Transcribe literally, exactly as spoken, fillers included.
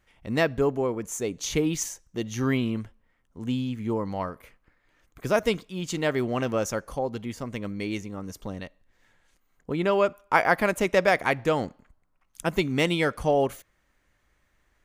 And that billboard would say, chase the dream, leave your mark. Because I think each and every one of us are called to do something amazing on this planet. Well, you know what? I, I kind of take that back. I don't. I think many are called